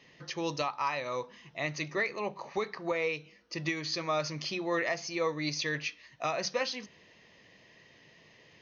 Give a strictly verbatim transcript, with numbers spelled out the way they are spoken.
tool dot i o, and it's a great little quick way to do some uh, some keyword S E O research, uh, especially